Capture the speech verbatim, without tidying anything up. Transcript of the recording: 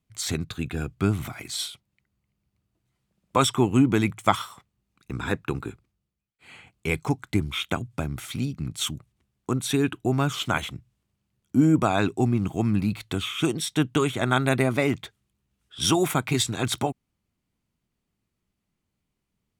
hundertprozentiger Beweis. Bosco Rübe liegt wach, im Halbdunkel. Er guckt dem Staub beim Fliegen zu und zählt Omas Schnarchen. Überall um ihn rum liegt das schönste Durcheinander der Welt. Sofakissen als Burg.